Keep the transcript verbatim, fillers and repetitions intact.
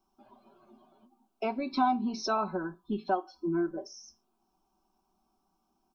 Every time he saw her he felt nervous.